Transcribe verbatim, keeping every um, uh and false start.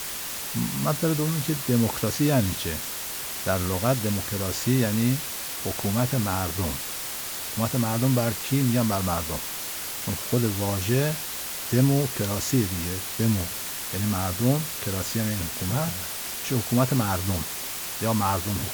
مطلب دوم که دموکراسی یعنی چه؟ در لغت دموکراسی یعنی حکومت مردم. حکومت مردم بر کی؟ میگن بر مردم. چون خود واژه دموکراسی دیگه، دمو یعنی مردم، کراسی یعنی حکومت، چه حکومت مردم یا مردم